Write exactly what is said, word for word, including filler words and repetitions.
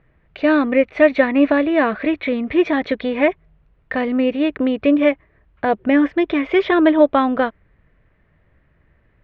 क्या अमृतसर जाने वाली आखिरी ट्रेन भी जा चुकी है? कल मेरी एक मीटिंग है, अब मैं उसमें कैसे शामिल हो पाऊंगा?